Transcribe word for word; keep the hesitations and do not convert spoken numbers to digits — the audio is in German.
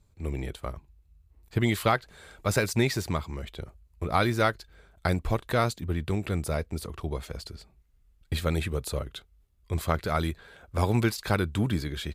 nominiert war. Ich habe ihn gefragt, was er als nächstes machen möchte. Und Ali sagt, einen Podcast über die dunklen Seiten des Oktoberfestes. Ich war nicht überzeugt und fragte Ali, warum willst gerade du diese Geschichte